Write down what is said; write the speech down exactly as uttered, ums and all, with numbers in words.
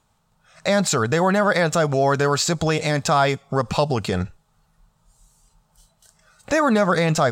Answer: they were never anti-war, they were simply anti-Republican. They were never anti